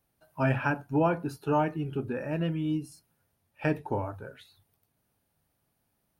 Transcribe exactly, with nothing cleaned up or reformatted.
I had walked straight into the enemy's headquarters.